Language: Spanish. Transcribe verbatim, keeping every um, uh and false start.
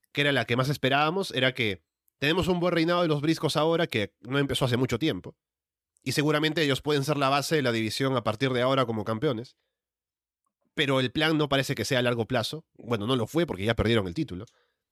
que era la que más esperábamos, era que tenemos un buen reinado de los Briscoes ahora que no empezó hace mucho tiempo. Y seguramente ellos pueden ser la base de la división a partir de ahora como campeones. Pero el plan no parece que sea a largo plazo. Bueno, no lo fue porque ya perdieron el título.